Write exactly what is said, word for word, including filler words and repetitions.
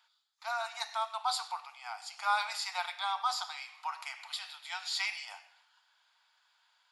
cada día está dando más oportunidades y cada vez se le reclama más a Nabil. ¿Por qué? Porque es una institución seria.